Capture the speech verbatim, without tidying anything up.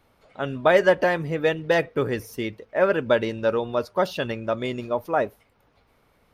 And by the time he went back to his seat, everybody in the room was questioning the meaning of life.